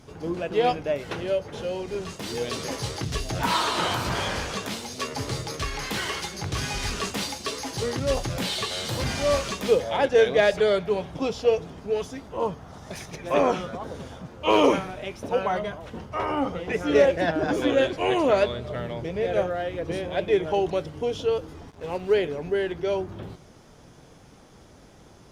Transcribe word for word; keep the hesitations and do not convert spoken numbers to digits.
Move like the yep. win today. Yep, shoulders. Bring it up. Look, I just got done doing push-ups. You want to see? Oh. Uh, uh, oh my God. Uh, you see that? You see that? Uh, internal. Been in there, right? I did a whole bunch of push-ups, and I'm ready. I'm ready to go.